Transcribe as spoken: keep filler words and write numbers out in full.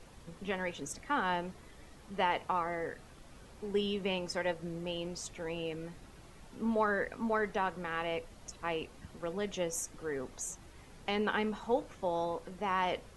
generations to come that are leaving sort of mainstream, more more dogmatic type religious groups. And I'm hopeful that